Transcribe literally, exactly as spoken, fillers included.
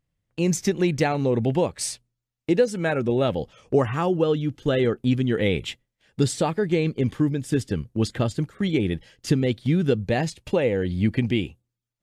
instantly downloadable books. It doesn't matter the level or how well you play or even your age. The Soccer Game Improvement System was custom created to make you the best player you can be.